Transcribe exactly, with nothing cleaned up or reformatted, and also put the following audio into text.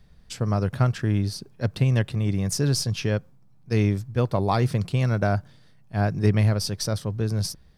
from other countries obtain their Canadian citizenship. They've built a life in Canada. Uh, they may have a successful business.